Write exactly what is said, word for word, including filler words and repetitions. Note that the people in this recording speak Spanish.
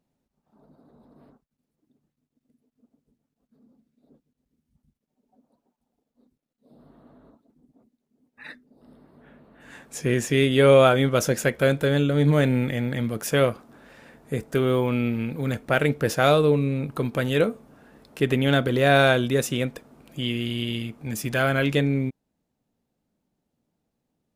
Sí, sí, yo a mí me pasó exactamente también lo mismo en, en, en boxeo. Estuve un, un sparring pesado de un compañero que tenía una pelea al día siguiente y necesitaban a alguien